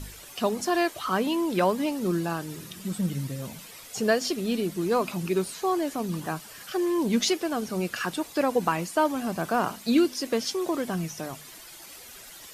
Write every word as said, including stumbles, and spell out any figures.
경찰의 과잉 연행 논란. 무슨 일인데요? 지난 십이일이고요. 경기도 수원에서입니다. 한 육십 대 남성이 가족들하고 말싸움을 하다가 이웃집에 신고를 당했어요.